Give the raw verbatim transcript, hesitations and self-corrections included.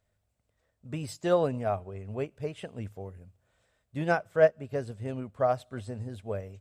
Be still in Yahweh and wait patiently for him. Do not fret because of him who prospers in his way,